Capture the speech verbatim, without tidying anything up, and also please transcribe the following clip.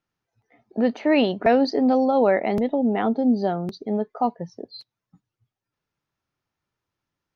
The tree grows in the lower and middle mountain zones in the Caucasus.